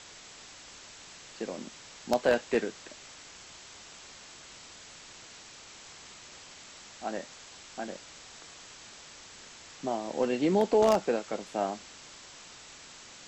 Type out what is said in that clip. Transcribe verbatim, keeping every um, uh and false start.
ジローに。またやってるって。あれ、あれ。まあ、俺リモートワークだからさ、